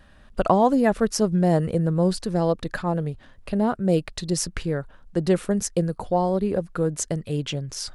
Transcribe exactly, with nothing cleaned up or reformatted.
But all the efforts of men in the most developed economy cannot make to disappear the difference in the quality of goods and agents.